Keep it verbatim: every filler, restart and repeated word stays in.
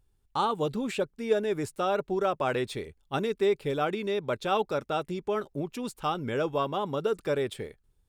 આ વધુ શક્તિ અને વિસ્તાર પૂરા પાડે છે અને તે ખેલાડીને બચાવકર્તાથી પણ ઊંચું સ્થાન મેળવવામાં મદદ કરે છે.